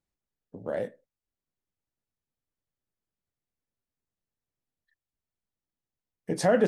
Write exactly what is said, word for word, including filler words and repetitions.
Right. It's hard to